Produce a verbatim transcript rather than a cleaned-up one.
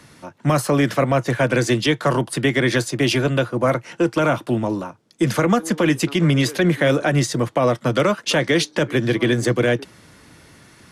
Массалы информация хадрызенже коррупция гережесібе жығында хыбар ытларақ пулмалла. Информация политикин министра Михаил Анисимов палартнадырық шагаш тәплендергелен зебірәд.